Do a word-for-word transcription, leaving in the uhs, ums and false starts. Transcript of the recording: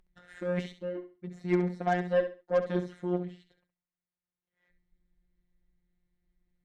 Fürchten bzw. Gottesfurcht.